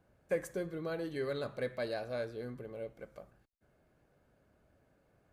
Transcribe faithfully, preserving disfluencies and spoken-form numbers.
sexto de primaria y yo iba en la prepa ya, ¿sabes? Yo iba en primero de prepa.